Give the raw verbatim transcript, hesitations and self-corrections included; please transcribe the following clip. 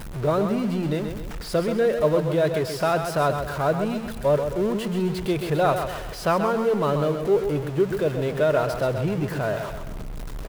गांधी जी ने सविनय अवज्ञा के साथ साथ खादी और ऊंच नीच के खिलाफ सामान्य मानव को एकजुट करने का रास्ता भी दिखाया।